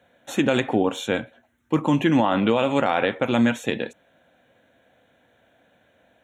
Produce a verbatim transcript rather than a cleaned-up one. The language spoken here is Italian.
dalle corse, pur continuando a lavorare per la Mercedes.